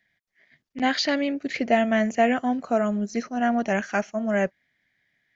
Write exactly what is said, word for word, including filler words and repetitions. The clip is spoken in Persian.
نقشم این بود که در منظر عام کارآموزی کنم و در خفا مربی